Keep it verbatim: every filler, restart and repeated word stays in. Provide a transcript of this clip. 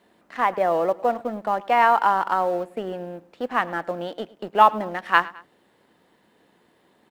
ค่ะเดี๋ยวรบกวนคุณกอแก้วเอาเอาซีนที่ผ่านมาตรงนี้อีกอีกรอบหนึ่งนะคะ